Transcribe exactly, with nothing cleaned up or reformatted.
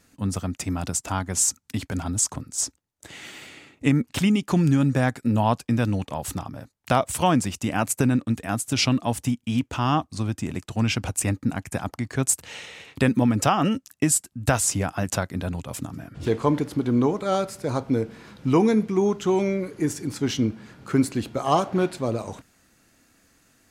unserem Thema des Tages. Ich bin Hannes Kunz. Im Klinikum Nürnberg Nord in der Notaufnahme. Da freuen sich die Ärztinnen und Ärzte schon auf die E P A, so wird die elektronische Patientenakte abgekürzt. Denn momentan ist das hier Alltag in der Notaufnahme. Der kommt jetzt mit dem Notarzt, der hat eine Lungenblutung, ist inzwischen künstlich beatmet, weil er auch